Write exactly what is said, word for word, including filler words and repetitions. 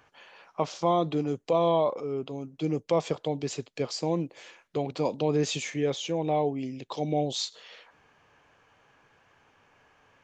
afin de ne pas, euh, de, de ne pas faire tomber cette personne donc dans, dans des situations là où il commence